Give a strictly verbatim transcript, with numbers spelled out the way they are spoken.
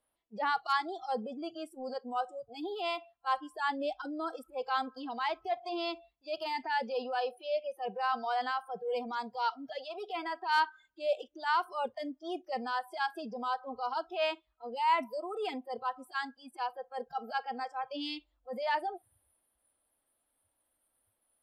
जहां पानी और बिजली की सहूलत मौजूद नहीं है, पाकिस्तान में अमन और इस्तेहकाम की हमायत करते हैं। ये कहना था जे यू आई फेयर के सरबराह मौलाना फजलुर रहमान का। उनका ये भी कहना था कि इख्तिलाफ और तनकीद करना सियासी जमातों का हक है। गैर जरूरी अंसर पाकिस्तान की सियासत पर कब्जा करना चाहते हैं। वज़ीर आज़म